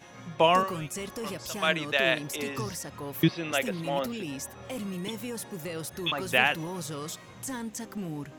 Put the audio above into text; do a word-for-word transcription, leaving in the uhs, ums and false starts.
Το κοντσέρτο για πιάνο του Rimsky-Korsakov στη μνήμη του Liszt ερμηνεύει ο σπουδαίος Τούρκος βιρτουόζος Can Çakmur.